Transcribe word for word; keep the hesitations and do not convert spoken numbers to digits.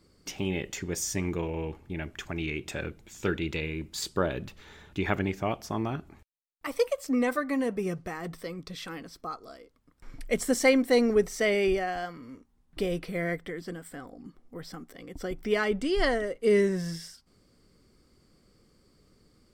contain it to a single, you know, twenty-eight to thirty day spread. Do you have any thoughts on that? I think it's never going to be a bad thing to shine a spotlight. It's the same thing with, say, um, gay characters in a film or something. It's like the idea is